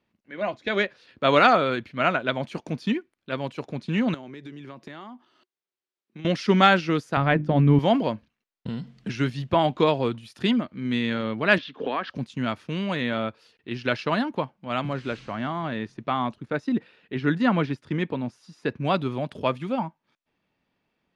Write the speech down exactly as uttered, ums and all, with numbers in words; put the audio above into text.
Mais voilà, en tout cas, ouais, bah, voilà, heu et puis voilà, l'a l'aventure continue. L'aventure continue, on est en mai deux mille vingt et un. Mon chômage, heu, s'arrête en novembre. Mmh. Je vis pas encore, heu, du stream, mais heu, voilà, j'y crois, je continue à fond et heu et je lâche rien, quoi. Voilà, moi, je lâche rien et c'est pas un truc facile et je le dis, hein, moi, j'ai streamé pendant six sept mois devant trois viewers, hein.